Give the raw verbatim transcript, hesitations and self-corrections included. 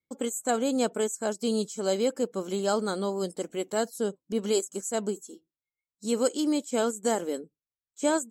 представление о происхождении человека и повлиял на новую интерпретацию библейских событий. Его имя Чарльз Дарвин. Чарльз